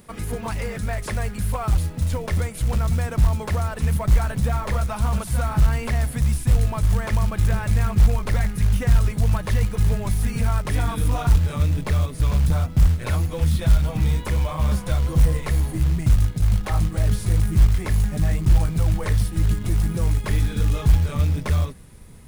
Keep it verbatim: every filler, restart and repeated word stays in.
For my Air Max ninety-fives, told Banks when I met him I'ma ride, and if I gotta die, rather homicide. I ain't had fifty cent when my grandmama died. Now I'm going back to Cali with my Jacob on. See how time fly. The underdogs on top, and I'm gon' shine, homie, until my heart stop. Go ahead, envy me. I'm Raps M V P, and I ain't going nowhere, so you can get to know me. These are the love of the underdogs.